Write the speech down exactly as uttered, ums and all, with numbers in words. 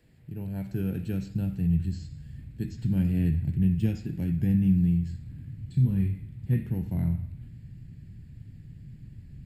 You don't have to adjust nothing, it just fits to my head. I can adjust it by bending these to my head profile.